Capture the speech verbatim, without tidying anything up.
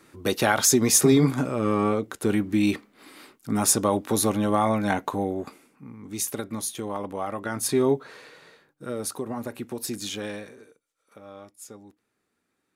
beťár si myslím, ktorý by na seba upozorňoval nejakou výstrednosťou alebo aroganciou. Skôr mám taký pocit, že celú